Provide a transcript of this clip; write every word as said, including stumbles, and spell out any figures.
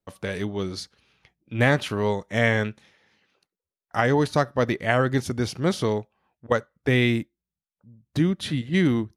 that it was natural. And I always talk about the arrogance of dismissal. What they do to you,